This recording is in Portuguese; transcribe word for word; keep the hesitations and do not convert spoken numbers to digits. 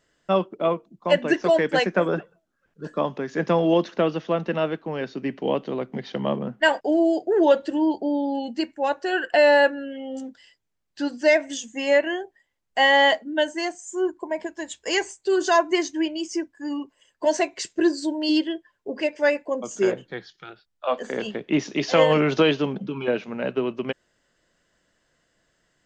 Não, o Complex, é ok, pensei que estava... The Complex. Então o outro que estavas a falar não tem nada a ver com esse, o Deepwater, lá como é que se chamava? Não, o, o outro, o Deepwater, um, tu deves ver, uh, mas esse, como é que eu tenho? Esse tu já desde o início que consegues presumir o que é que vai acontecer. Ok, o que é que se passa? Ok, assim, ok. E, e são uh, os dois do, do mesmo, né? Do, do mesmo.